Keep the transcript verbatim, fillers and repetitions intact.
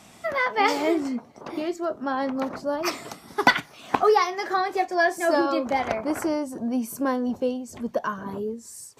Here's what mine looks like. Oh yeah, in the comments you have to let us know so, who did better. This is the smiley face with the eyes.